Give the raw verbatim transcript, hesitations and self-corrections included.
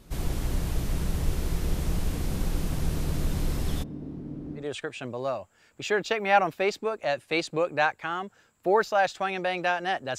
Video description below. Be sure to check me out on Facebook at facebook dot com forward slash twang and bang dot net. That's